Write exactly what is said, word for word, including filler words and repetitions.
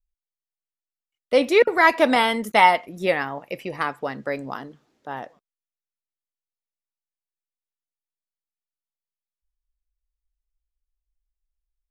They do recommend that, you know, if you have one, bring one. But